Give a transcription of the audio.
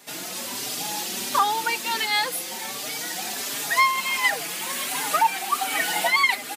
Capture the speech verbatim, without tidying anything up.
Oh my goodness!